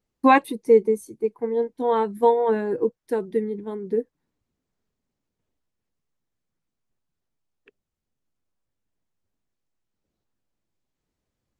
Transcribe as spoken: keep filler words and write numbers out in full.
Toi, tu t'es décidé combien de temps avant euh, octobre deux mille vingt-deux?